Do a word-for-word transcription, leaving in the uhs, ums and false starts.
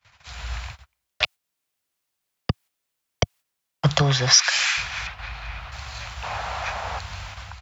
Кутузовская.